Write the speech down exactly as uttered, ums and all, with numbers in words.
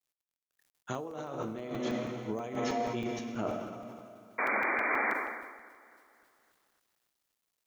I will have a mate write it up.